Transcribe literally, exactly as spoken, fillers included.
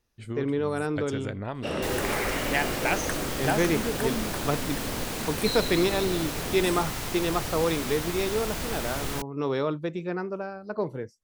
Ich würde, terminó ganando el... seinen Namen sagen. Ya, das, el das Very, el, porque esa señal tiene más, tiene más sabor inglés, diría yo, la final. ¿eh? No, no veo al Betis ganando la, la conference.